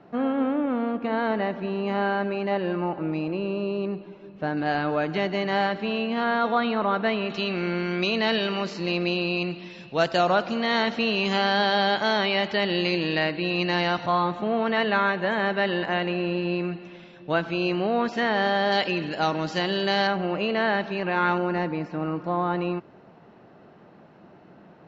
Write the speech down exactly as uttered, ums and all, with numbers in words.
كان فيها من المؤمنين فما وجدنا فيها غير بيت من المسلمين وتركنا فيها آية للذين يخافون العذاب الأليم وفي موسى إذ أرسلناه إلى فرعون بسلطان